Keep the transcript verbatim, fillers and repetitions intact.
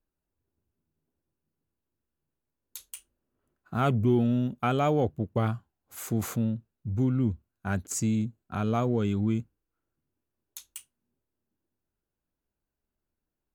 Agbohùn aláwọ̀ pupa, funfun, búlúù àti aláwọ̀ ewé.